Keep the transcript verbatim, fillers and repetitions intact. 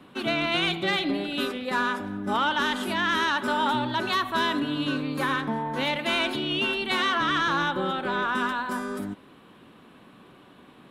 Reggio Emilia, ho lasciato la mia famiglia per venire a lavorare.